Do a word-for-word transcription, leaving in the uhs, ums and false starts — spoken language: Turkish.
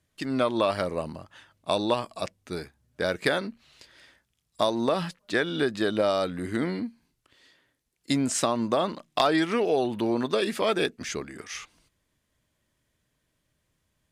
İnnallâhe rama. Allah attı derken Allah Celle Celaluhu'nun insandan ayrı olduğunu da ifade etmiş oluyor.